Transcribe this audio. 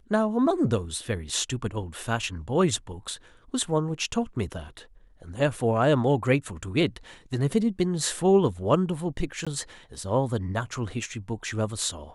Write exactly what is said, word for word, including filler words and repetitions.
Now, among those very stupid old-fashioned boys' books was one which taught me that, and therefore I am more grateful to it than if it had been as full of wonderful pictures as all the natural history books you ever saw.